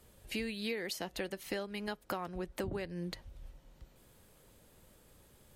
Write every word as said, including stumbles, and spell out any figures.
few years after the filming of Gone with the Wind.